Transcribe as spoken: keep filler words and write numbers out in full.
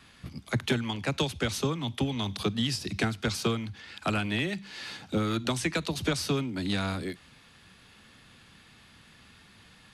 actuellement quatorze personnes, on tourne entre dix et quinze personnes à l'année. Euh, dans ces quatorze personnes, ben, il y a